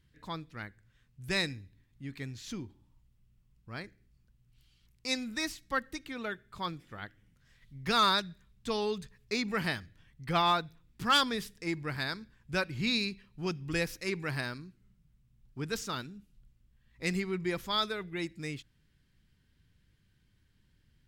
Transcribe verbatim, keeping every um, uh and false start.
contract, then you can sue, right? In this particular contract, God told Abraham, God promised Abraham that he would bless Abraham with a son, and he would be a father of great nations.